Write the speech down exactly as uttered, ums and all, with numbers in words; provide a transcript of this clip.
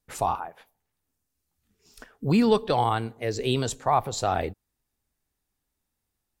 five. We looked on as Amos prophesied